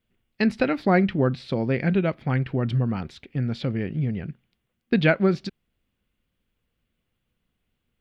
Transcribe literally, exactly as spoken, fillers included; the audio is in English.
Instead of flying towards Seoul, they ended up flying towards Murmansk in the Soviet Union. The jet was